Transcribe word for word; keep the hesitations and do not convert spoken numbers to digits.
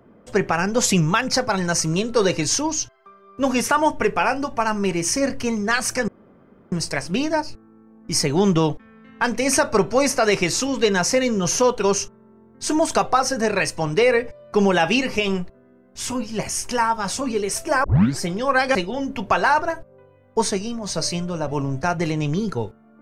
preparando sin mancha para el nacimiento de Jesús? ¿Nos estamos preparando para merecer que Él nazca en nuestras vidas? Y segundo, ante esa propuesta de Jesús de nacer en nosotros, ¿somos capaces de responder como la Virgen: soy la esclava, soy el esclavo, Señor, haga según tu palabra? ¿O seguimos haciendo la voluntad del enemigo,